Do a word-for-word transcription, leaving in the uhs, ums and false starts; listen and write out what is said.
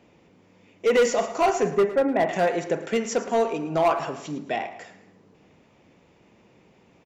It is of course a different matter if the principal ignored her feedback.